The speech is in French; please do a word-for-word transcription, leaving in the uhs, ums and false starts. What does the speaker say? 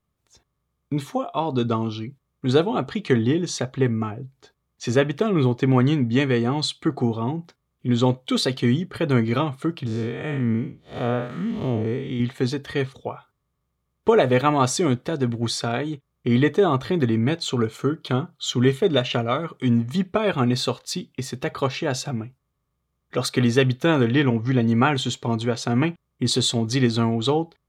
Une fois hors de danger, nous avons appris que l'île s'appelait Malte. Ses habitants nous ont témoigné une bienveillance peu courante. Ils nous ont tous accueillis près d'un grand feu qu'ils et il faisait très froid. Paul avait ramassé un tas de broussailles et il était en train de les mettre sur le feu quand, sous l'effet de la chaleur, une vipère en est sortie et s'est accrochée à sa main. Lorsque les habitants de l'île ont vu l'animal suspendu à sa main, ils se sont dit les uns aux autres